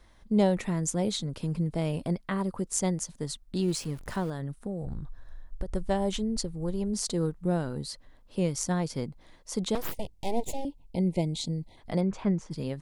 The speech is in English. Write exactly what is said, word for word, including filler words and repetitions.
No translation can convey an adequate sense of this beauty of colour and form, but the versions of William Stuart Rose, here cited, suggest the energy, invention, and intensity of